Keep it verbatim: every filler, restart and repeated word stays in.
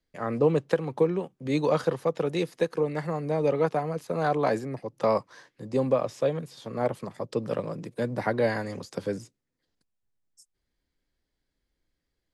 عندهم الترم كله بيجوا آخر الفترة دي يفتكروا إن إحنا عندنا درجات أعمال سنة، يلا عايزين نحطها، نديهم بقى assignments عشان نعرف نحط الدرجات دي. بجد حاجة يعني مستفزة.